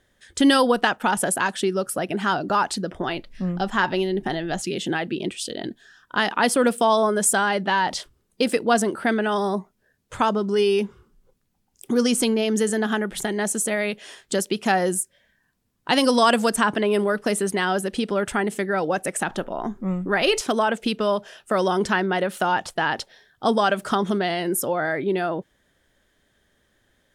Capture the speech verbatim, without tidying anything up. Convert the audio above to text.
to know what that process actually looks like and how it got to the point mm. of having an independent investigation, I'd be interested in. I, I sort of fall on the side that if it wasn't criminal, probably releasing names isn't one hundred percent necessary, just because I think a lot of what's happening in workplaces now is that people are trying to figure out what's acceptable, mm. right? A lot of people for a long time might have thought that a lot of compliments or, you know,